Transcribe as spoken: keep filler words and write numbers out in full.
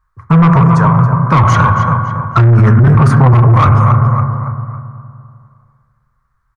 Mama powiedziała, dobrze, ani jednego słowa uwagi.